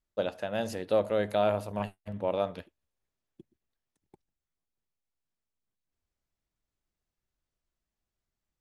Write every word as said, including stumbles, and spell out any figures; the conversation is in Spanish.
de las tendencias y todo, creo que cada vez va a ser más importante.